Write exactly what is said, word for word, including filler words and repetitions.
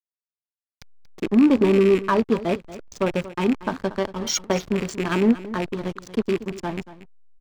Die Umbenennung in Albirex soll das einfachere Aussprechen des Namens Albirex gewesen sein.